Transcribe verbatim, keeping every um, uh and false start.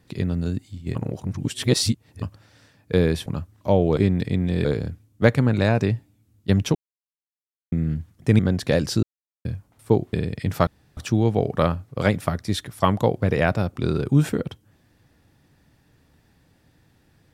ender ned i nogle konkurs, skal jeg sige. Øh, og en, en, øh, hvad kan man lære af det? Jamen to. Den man skal altid øh, få øh, en faktura, hvor der rent faktisk fremgår, hvad det er, der er blevet udført.